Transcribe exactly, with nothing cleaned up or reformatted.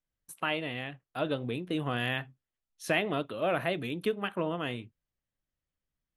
Homestay nè, ở gần biển Tuy Hòa. Sáng mở cửa là thấy biển trước mắt luôn á mày.